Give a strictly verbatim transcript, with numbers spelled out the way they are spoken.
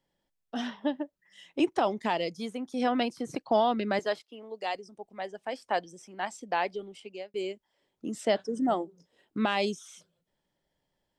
Então, cara, dizem que realmente se come, mas acho que em lugares um pouco mais afastados, assim, na cidade eu não cheguei a ver insetos não, mas